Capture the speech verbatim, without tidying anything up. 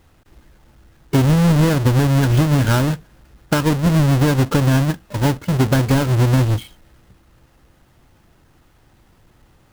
Et l'univers de manière générale parodie l'univers de Conan, rempli de bagarres et de magie.